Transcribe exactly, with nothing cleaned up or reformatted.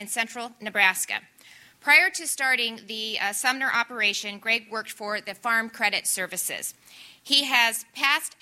in central Nebraska. Prior to starting the uh, Sumner operation, Greg worked for the Farm Credit Services. He has passed